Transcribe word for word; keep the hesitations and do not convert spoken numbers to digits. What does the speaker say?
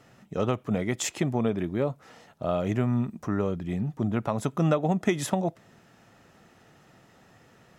여덟 분에게 치킨 보내드리고요. 아, 이름 불러드린 분들 방송 끝나고 홈페이지 선곡